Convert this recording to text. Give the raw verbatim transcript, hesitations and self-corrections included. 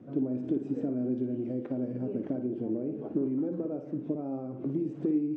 Tu mai stăți la regele Mihai care a plecat dintre noi. Nu remember asupra vizitei